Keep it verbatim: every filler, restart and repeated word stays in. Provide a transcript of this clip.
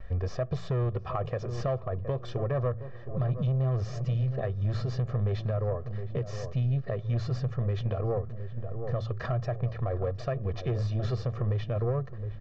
this episode, the podcast itself, my books, or whatever, my email is steve at useless information dot org. It's steve at useless information dot org. You can also contact me through my website, which is useless information dot org.